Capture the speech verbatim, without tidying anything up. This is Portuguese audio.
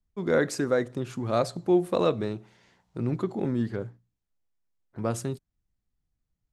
lugar que você vai que tem churrasco, o povo fala bem. Eu nunca comi, cara. Bastante.